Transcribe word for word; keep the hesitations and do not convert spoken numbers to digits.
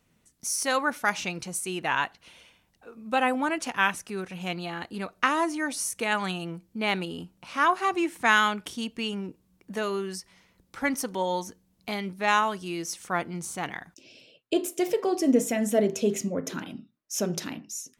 so refreshing to see that. But I wanted to ask you, Eugenia, you know, as you're scaling Nemi, how have you found keeping those principles and values front and center? It's difficult in the sense that it takes more time sometimes.